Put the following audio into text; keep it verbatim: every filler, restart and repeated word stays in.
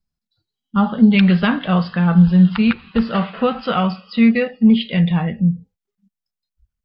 Auch in den Gesamtausgaben sind sie, bis auf kurze Auszüge, nicht enthalten.